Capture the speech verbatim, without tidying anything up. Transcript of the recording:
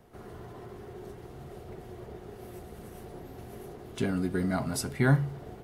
Generally very mountainous up here.